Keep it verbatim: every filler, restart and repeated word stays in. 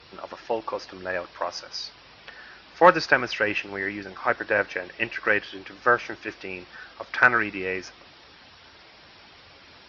of a full custom layout process. For this demonstration, we are using HyperDevGen integrated into version fifteen of Tanner E D A's